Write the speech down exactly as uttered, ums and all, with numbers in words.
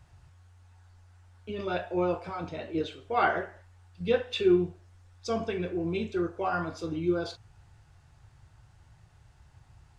inlet oil content is required to get to something that will meet the requirements of the U S